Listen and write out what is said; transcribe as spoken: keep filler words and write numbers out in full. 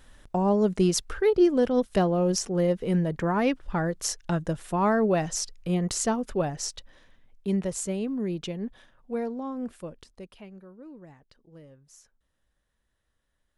All of these pretty little fellows live in the dry parts of the far west and southwest, in the same region where Longfoot the kangaroo rat lives.